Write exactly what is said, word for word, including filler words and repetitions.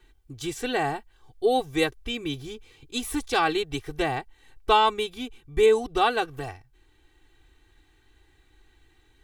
जिसलै ओह् व्यक्ति मिगी इस चाल्ली दिखदा ऐ तां मिगी बेहूदा लगदा ऐ।